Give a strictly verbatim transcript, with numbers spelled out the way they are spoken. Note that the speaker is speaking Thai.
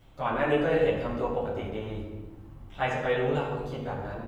ก่อนหน้านี้ก็จะเห็นทำตัวปกติดีใครจะไปรู้ล่ะว่าคิดแบบนั้น